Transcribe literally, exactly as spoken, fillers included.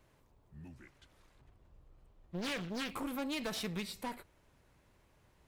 Nie, nie, kurwa, nie da się być tak